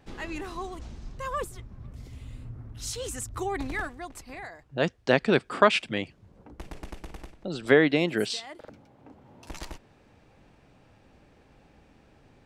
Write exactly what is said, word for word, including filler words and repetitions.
I mean, holy, that was... Jesus, Gordon, you're a real terror. That, that could have crushed me. That was very dangerous.